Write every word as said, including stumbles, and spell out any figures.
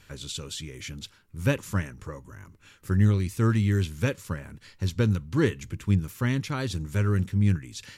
Association's VetFran program. For nearly thirty years, VetFran has been the bridge between the franchise and veteran communities,